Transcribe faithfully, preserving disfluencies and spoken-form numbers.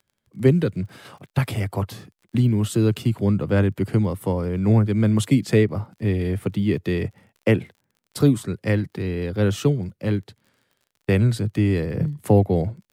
venter den. Og der kan jeg godt lige nu sidde og kigge rundt og være lidt bekymret for øh, nogle af dem, man måske taber, øh, fordi at øh, alt trivsel, alt øh, relation, alt dannelse, det øh, mm. foregår